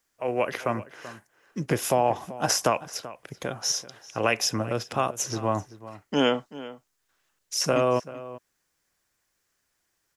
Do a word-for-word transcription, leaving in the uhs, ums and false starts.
I'll watch them before I stopped because I like some of those parts as well. Yeah, yeah. So